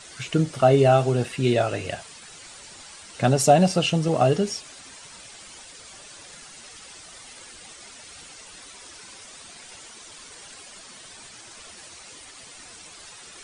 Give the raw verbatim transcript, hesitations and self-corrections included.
bestimmt drei Jahre oder vier Jahre her. Kann es sein, dass das schon so alt ist?